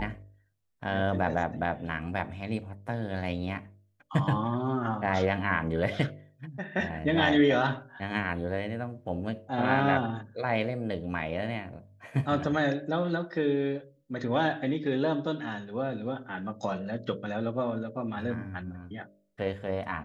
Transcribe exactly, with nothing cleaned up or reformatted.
นะเออใช่ใช่แบบแบบใช่ใช่แบบหนังแบบแฮร์รี่พอตเตอร์อะไรเงี้ยอ๋อ ใช่ยังอ่านอยู่เลยใช่ ยังใช่ไงอยู่อีกเหรอยังอ่านอยู่เลยนี่ต้องผมอ่มาแบบาไล่เล่มหนึ่งใหม่แล้วเนี่ย เอาทำไมแล้วแล้วคือหมายถึงว่าอันนี้คือเริ่มต้นอ่านหรือว่าหรือว่าอ่านมาก่อนแล้วจบมาแล้วแล้วก็แล้วก็ มาอ่เริ่มอ่านใหม่าเนี่ยเคยเคยอ่าน